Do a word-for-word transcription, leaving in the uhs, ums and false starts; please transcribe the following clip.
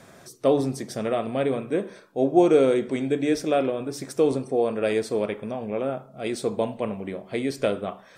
Thousand six hundred அந்த மாதிரி வந்து ஒவ்வொரு இப்போ இந்த டிஎஸ்எல்ஆரில் வந்து six thousand four hundred ISO வரைக்கும் தான் உங்களால் ஐஎஸ்ஓ பம்ப் பண்ண முடியும். ஹையஸ்ட் அதுதான்.